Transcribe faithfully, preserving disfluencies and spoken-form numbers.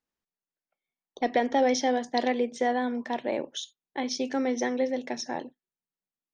La planta baixa va estar realitzada amb carreus, així com els angles del casal.